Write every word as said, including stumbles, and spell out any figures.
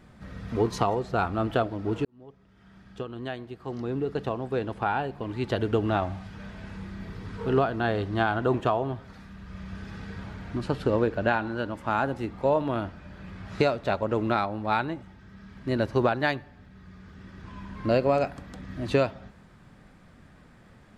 bốn mươi sáu giảm năm trăm còn bốn triệu mốt, cho nó nhanh chứ không mấy nữa các cháu nó về nó phá thì còn khi trả được đồng nào. Cái loại này nhà nó đông cháu mà, nó sắp sửa về cả đàn nên giờ nó phá thì có mà kẹo chả có đồng nào mà bán ấy, nên là thôi bán nhanh đấy các bác ạ, nghe chưa.